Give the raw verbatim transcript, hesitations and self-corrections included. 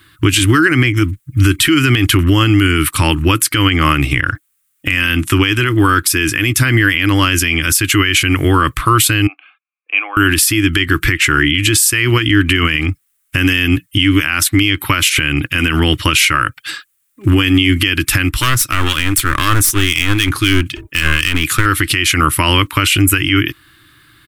which is we're going to make the, the two of them into one move called What's Going On Here. And the way that it works is anytime you're analyzing a situation or a person in order to see the bigger picture, you just say what you're doing and then you ask me a question and then roll plus sharp. When you get a ten plus, I will answer honestly and include uh, any clarification or follow-up questions that you